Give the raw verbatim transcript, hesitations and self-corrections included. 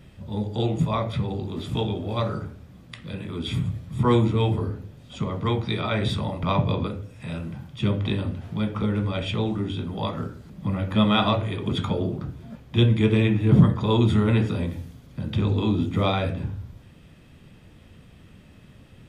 old foxhole was full of water and it was froze over. So I broke the ice on top of it and jumped in, went clear to my shoulders in water. When I come out, it was cold. Didn't get any different clothes or anything until those dried.